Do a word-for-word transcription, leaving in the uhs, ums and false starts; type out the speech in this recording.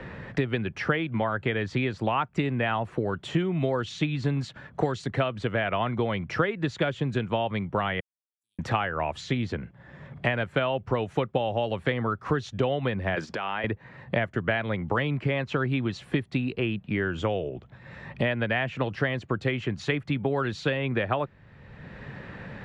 in the trade market as he is locked in now for two more seasons. Of course, the Cubs have had ongoing trade discussions involving Bryant the entire offseason. N F L Pro Football Hall of Famer Chris Dolman has died after battling brain cancer. He was fifty-eight years old. And the National Transportation Safety Board is saying the helicopter